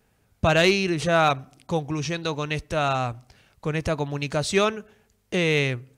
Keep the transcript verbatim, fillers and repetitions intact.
para ir ya concluyendo con esta, con esta comunicación, eh,